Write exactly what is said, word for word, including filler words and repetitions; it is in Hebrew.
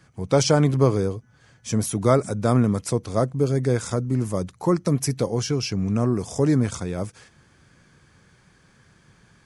באותה שעה נתברר שמסוגל אדם למצות רק ברגע אחד בלבד כל תמצית האושר שמונה לו לכל ימי חייו,